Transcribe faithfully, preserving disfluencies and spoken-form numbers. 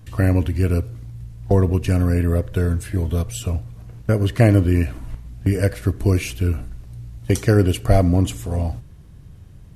scrambled to get a portable generator up there and fueled up. So that was kind of the, the extra push to take care of this problem once for all.